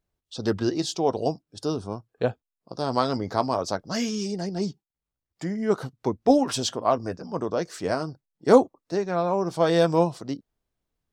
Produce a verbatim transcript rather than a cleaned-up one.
Så det er blevet et stort rum i stedet for. Ja. Og der har mange af mine kammerater sagt, nej, nej, nej, dyre beboelseskvadrat med, det må du da ikke fjerne. Jo, det kan jeg love det for, at jeg må, fordi